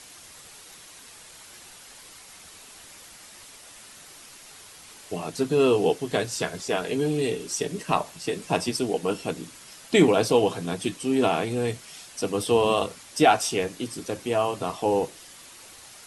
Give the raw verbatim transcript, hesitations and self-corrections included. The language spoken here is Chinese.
哇，这个我不敢想象，因为显卡显卡其实我们很，对我来说我很难去追啦，因为怎么说，价钱一直在飙，然后